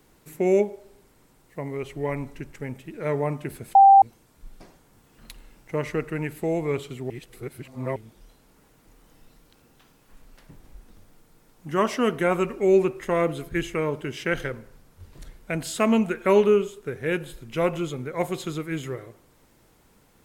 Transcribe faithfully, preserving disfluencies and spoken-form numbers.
four, from verse one to twenty, uh, one to fifteen. Joshua twenty-four, verses one to fifteen. Joshua gathered all the tribes of Israel to Shechem, and summoned the elders, the heads, the judges, and the officers of Israel.